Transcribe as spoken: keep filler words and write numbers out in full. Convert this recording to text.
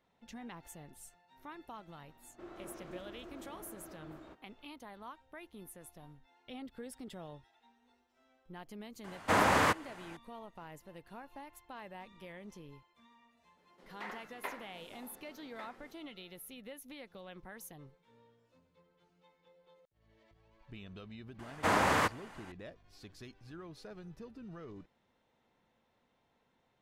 trim accents, front fog lights, a stability control system, an anti-lock braking system, and cruise control. Not to mention that B M W qualifies for the Carfax buyback guarantee. Contact us today and schedule your opportunity to see this vehicle in person. B M W of Atlantic is located at six eight zero seven Tilton Road